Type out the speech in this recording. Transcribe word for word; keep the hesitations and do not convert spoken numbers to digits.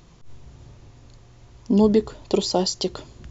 нубик трусастик